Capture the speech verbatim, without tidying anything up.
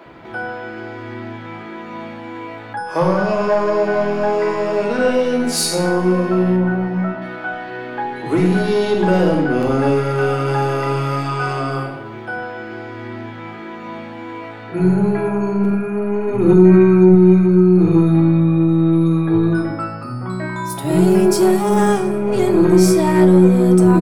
Heart and soul, remember, ooh. Stranger in the shadow, the dark.